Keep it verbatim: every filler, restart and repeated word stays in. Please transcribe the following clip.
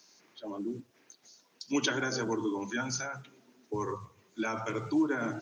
Yamandu. Muchas gracias por tu confianza, por la apertura